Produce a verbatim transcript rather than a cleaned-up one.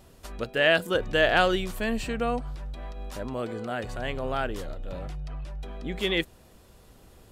But the athlete, the alley-oop finisher though, that mug is nice. I ain't gonna lie to y'all, dog. You can if